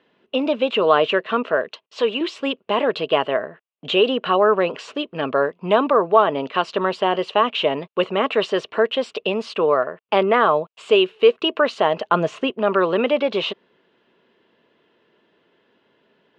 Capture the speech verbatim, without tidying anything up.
Individualize your comfort so you sleep better together. J D Power ranks Sleep Number number one in customer satisfaction with mattresses purchased in-store. And now, save fifty percent on the Sleep Number limited edition.